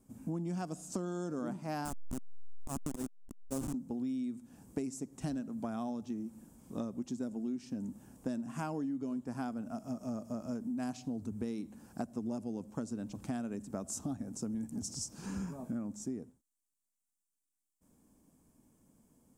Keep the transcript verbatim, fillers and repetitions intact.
when you have a third or a half population that doesn't believe basic tenet of biology, uh, which is evolution, then how are you going to have an, a, a, a national debate at the level of presidential candidates about science? I mean, it's just, I don't see it.